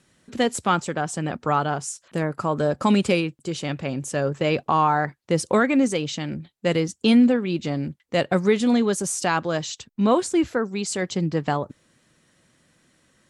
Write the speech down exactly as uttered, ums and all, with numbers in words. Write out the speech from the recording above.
that sponsored us and that brought us. They're called the Comité de Champagne. So they are this organization that is in the region that originally was established mostly for research and development.